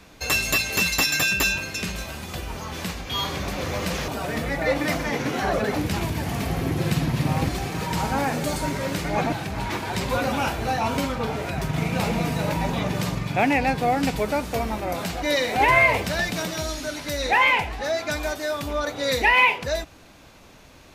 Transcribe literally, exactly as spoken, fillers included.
రండి ఎలా చూడండి ఫోటోస్ చూడండి అందరూ. జై గంగాదేవి అమ్మవారికి.